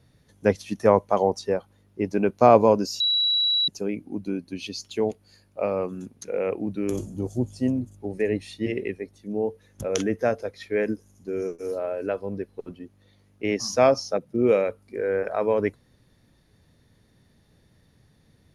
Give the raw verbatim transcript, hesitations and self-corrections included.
d'activité en part entière et de ne pas avoir de monitoring ou de, de gestion euh, euh, ou de, de routine pour vérifier effectivement euh, l'état actuel de euh, la vente des produits. Et ça, ça peut euh, avoir des